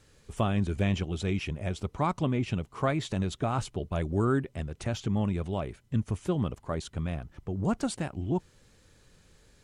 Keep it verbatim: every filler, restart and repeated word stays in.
defines evangelization as the proclamation of Christ and his gospel by word and the testimony of life in fulfillment of Christ's command. But what does that look like?